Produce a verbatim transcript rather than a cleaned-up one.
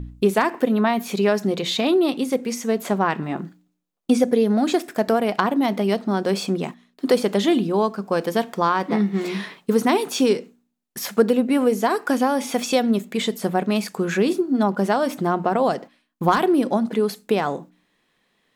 Изаак принимает серьезные решения и записывается в армию. Из-за преимуществ, которые армия дает молодой семье. Ну, то есть это жилье какое-то, зарплата. Угу. И вы знаете, свободолюбивый Зак, казалось, совсем не впишется в армейскую жизнь, но оказалось наоборот. В армии он преуспел.